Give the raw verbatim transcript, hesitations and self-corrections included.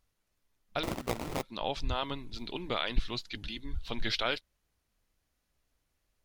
Alle überlieferten Aufnahmen sind unbeeinflusst geblieben von Gestalten